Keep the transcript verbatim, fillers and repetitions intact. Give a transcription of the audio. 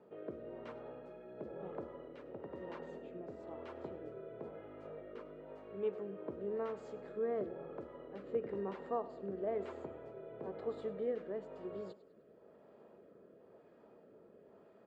si je m'en sors, mais bon, l'humain si cruel a fait que ma force me laisse. À trop subir reste les visions.